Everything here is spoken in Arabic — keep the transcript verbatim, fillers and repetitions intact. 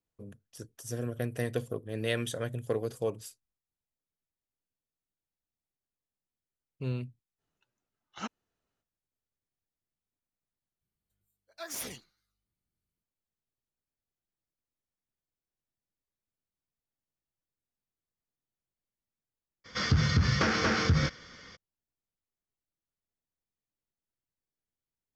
ت- تسافر مكان تاني تخرج، لأن هي مش أماكن خروجات خالص. مم. Exit.